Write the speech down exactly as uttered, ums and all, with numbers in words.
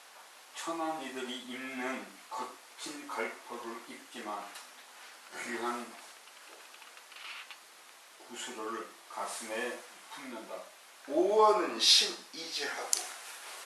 처남이들이 입는 거친 걸포를 입지만 귀한 구슬을 가슴에 품는다. 오월은 신이지하고